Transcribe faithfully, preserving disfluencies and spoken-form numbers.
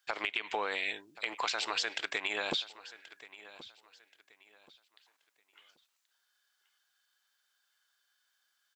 pasar mi tiempo en, en cosas más entretenidas. Más entretenidas, más entretenidas.